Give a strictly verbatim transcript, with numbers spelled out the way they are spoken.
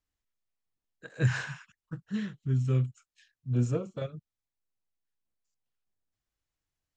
بالظبط. بالظبط فعلا.